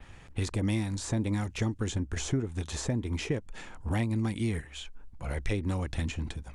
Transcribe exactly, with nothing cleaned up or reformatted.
His commands sending out jumpers in pursuit of the descending ship rang in my ears, but I paid no attention to them.